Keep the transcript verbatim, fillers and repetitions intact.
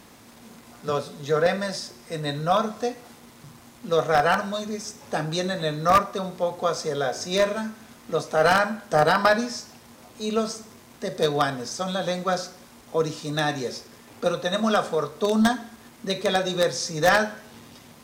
los yoremes en el norte, los rarámuris también en el norte, un poco hacia la sierra, los tarán, tarámaris y los tepehuanes, son las lenguas originarias. Pero tenemos la fortuna de que la diversidad